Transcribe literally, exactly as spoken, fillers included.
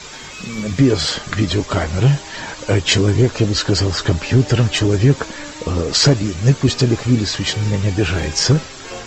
без видеокамеры, человек, я бы сказал, с компьютером, человек солидный, пусть Олег Виллисович на меня не обижается,